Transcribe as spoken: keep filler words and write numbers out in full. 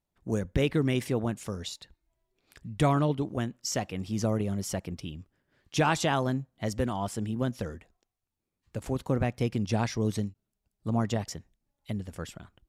where Baker Mayfield went first. Darnold went second. He's already on his second team. Josh Allen has been awesome. He went third. The fourth quarterback taken, Josh Rosen, Lamar Jackson, end of the first round.